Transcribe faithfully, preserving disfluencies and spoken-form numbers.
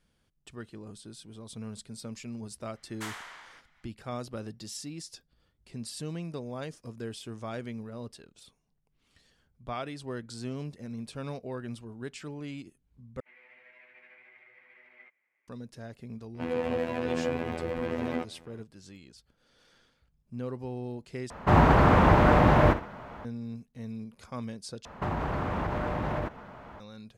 tuberculosis, it was also known as consumption, was thought to be caused by the deceased consuming the life of their surviving relatives. Bodies were exhumed and internal organs were ritually burned from attacking the local population and to prevent the spread of disease. Notable case and, and comments such as Island